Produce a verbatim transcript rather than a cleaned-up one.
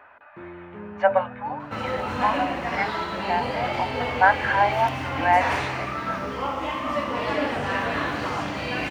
Jabalpur is one of the seven planets of the Madhya Pradesh.